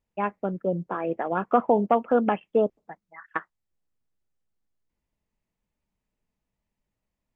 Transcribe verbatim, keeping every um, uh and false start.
ยากจนเกินไปแต่ว่าก็คงต้องเพิ่มบัดเจ็ตแบบเนี้ยค่ะ